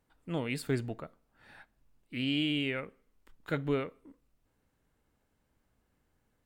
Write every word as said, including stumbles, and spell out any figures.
Ну, из Фейсбука. И как бы